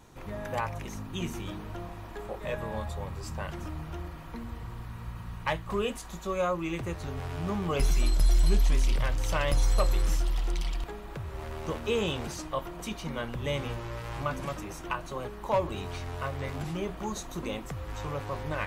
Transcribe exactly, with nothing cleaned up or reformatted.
that is easy for everyone to understand. I create tutorials related to numeracy, literacy and science topics. The aims of teaching and learning mathematics are to encourage and enable students to recognize